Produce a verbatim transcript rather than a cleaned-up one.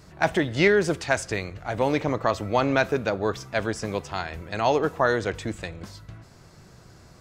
After years of testing, I've only come across one method that works every single time, and all it requires are two things: